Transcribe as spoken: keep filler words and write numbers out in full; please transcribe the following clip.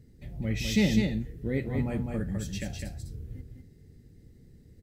my shin right on my partner's chest.